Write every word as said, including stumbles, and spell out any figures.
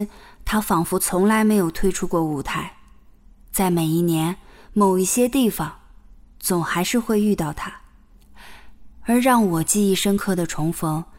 他仿佛从来没有退出过舞台，在每一年某一些地方总还是会遇到他。而让我记忆深刻的重逢